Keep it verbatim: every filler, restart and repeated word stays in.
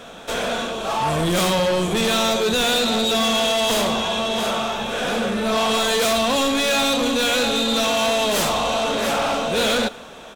يوم يا عبد الله يوم يا عبد الله